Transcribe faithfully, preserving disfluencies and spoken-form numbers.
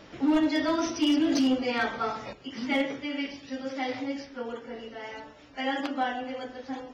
ਹੁਣ ਜਦੋਂ ਉਸ ਚੀਜ਼ ਨੂੰ ਜੀਂਦੇ ਆ ਆਪਾਂ ਇੱਕ ਸੈਲਫ ਦੇ ਵਿੱਚ, ਜਦੋਂ ਸੈਲਫ ਨੂੰ ਐਕਸਪਲੋਰ ਕਰੀਦਾ ਆ, ਪਹਿਲਾਂ ਗੁਰਬਾਣੀ ਦੇ ਮਤਲਬ ਸਾਨੂੰ